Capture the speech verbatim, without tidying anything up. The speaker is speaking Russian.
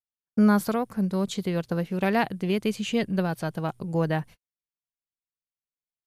на срок до четвёртого февраля две тысячи двадцатого года.